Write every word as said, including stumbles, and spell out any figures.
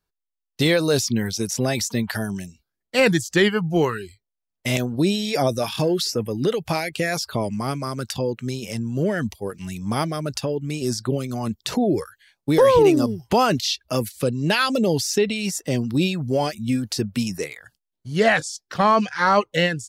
Dear listeners, it's Langston Kerman. And it's David Borey. And we are the hosts of a little podcast called My Mama Told Me. And more importantly, My Mama Told Me is going on tour. We are Woo! hitting a bunch of phenomenal cities, and we want you to be there. Yes, come out and